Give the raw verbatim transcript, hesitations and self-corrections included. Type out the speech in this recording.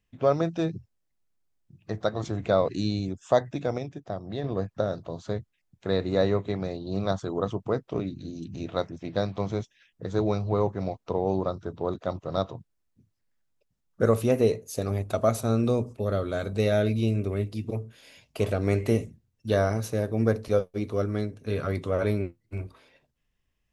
Actualmente está clasificado y fácticamente también lo está. Entonces, creería yo que Medellín asegura su puesto y, y- y ratifica entonces ese buen juego que mostró durante todo el campeonato. Pero fíjate, se nos está pasando por hablar de alguien, de un equipo que realmente ya se ha convertido habitualmente, eh, habitual en